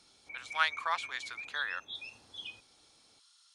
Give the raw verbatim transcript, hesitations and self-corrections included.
It is lying crossways to the carrier.